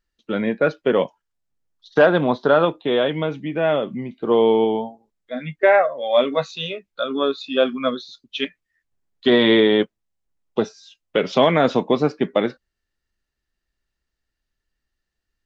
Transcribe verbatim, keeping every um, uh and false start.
planetas, pero se ha demostrado que hay más vida microorgánica o algo así, algo así alguna vez escuché, que pues personas o cosas que parecen